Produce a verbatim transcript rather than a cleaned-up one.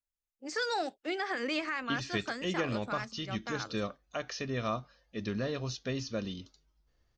你是那种晕得很厉害吗？ Il 是 fait 很小的 également 船还是 partie 比较 du 大的 cluster 船 Accelera et de l'Aerospace Valley.